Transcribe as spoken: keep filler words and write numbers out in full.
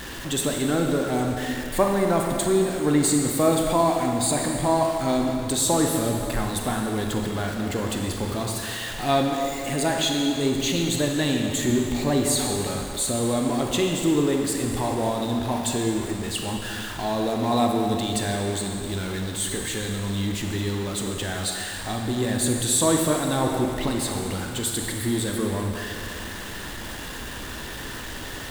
Just let you know that, um, funnily enough, between releasing the first part and the second part, um, Decipher, Cal's band that we're talking about in the majority of these podcasts, um, has actually, they've changed their name to Placeholder. So um, I've changed all the links in part one, and in part two in this one, I'll, um, I'll have all the details and, you know, in the description and on the YouTube video, all that sort of jazz. Um, but yeah, so Decipher are now called Placeholder, just to confuse everyone.